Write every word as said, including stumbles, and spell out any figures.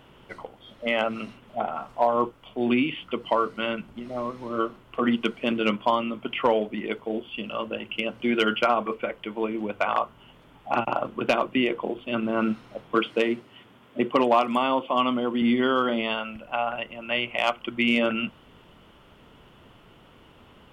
vehicles. And uh, our police department, you know, we're pretty dependent upon the patrol vehicles. You know, they can't do their job effectively without uh, without vehicles. And then, of course, they they put a lot of miles on them every year, and uh, and they have to be in